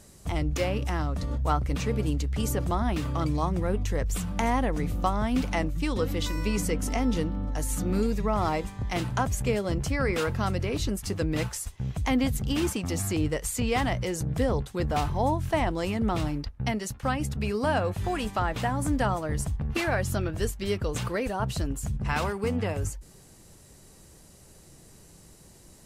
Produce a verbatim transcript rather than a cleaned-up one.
and day out, while contributing to peace of mind on long road trips. Add a refined and fuel-efficient V six engine, a smooth ride, and upscale interior accommodations to the mix, and it's easy to see that Sienna is built with the whole family in mind and is priced below forty-five thousand dollars. Here are some of this vehicle's great options: power windows,